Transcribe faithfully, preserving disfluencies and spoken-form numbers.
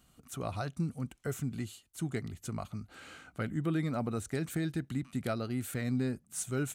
zu erhalten und öffentlich zugänglich zu machen. Weil Überlingen aber das Geld fehlte, blieb die Galerie Fähnle zwölf